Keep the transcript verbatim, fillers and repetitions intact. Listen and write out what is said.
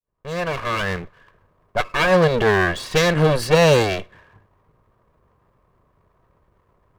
Anaheim, the Islanders, San Jose,